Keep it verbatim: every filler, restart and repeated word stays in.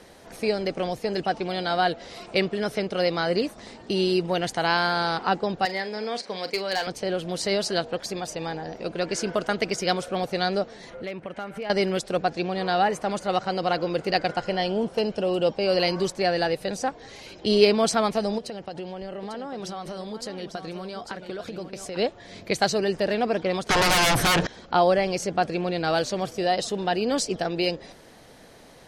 de promoción del patrimonio naval en pleno centro de Madrid y bueno, estará acompañándonos con motivo de la Noche de los Museos en las próximas semanas. Yo creo que es importante que sigamos promocionando la importancia de nuestro patrimonio naval. Estamos trabajando para convertir a Cartagena en un centro europeo de la industria de la defensa y hemos avanzado mucho en el patrimonio romano, hemos avanzado mucho en el patrimonio arqueológico que se ve, que está sobre el terreno, pero queremos también avanzar ahora en ese patrimonio naval. Somos ciudades submarinos y también